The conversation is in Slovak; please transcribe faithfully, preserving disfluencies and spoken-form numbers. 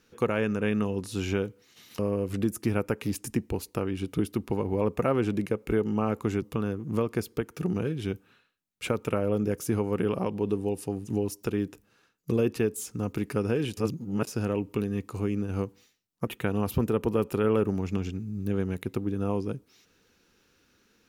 ako Ryan Reynolds, že vždycky hrá taký istý typ postavy, že tú istú povahu. Ale práve, že DiCaprio má akože plne veľké spektrum, hej, že Shutter Island, jak si hovoril, alebo The Wolf of Wall Street, Letec napríklad, hej, že to zase hral úplne niekoho iného. Ačka, no aspoň teda podľa traileru možno, že neviem, aké to bude naozaj.